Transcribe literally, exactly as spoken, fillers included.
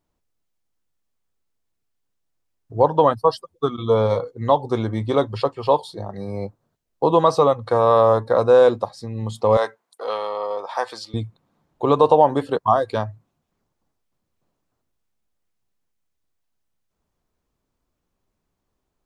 وبرضه ما ينفعش تاخد ال- النقد اللي بيجي لك بشكل شخصي يعني. خده مثلا ك... كأداة لتحسين مستواك، آه، حافز ليك. كل ده طبعا بيفرق معاك يعني.